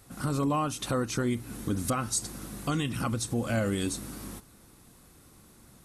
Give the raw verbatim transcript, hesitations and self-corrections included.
has a large territory with vast, uninhabitable areas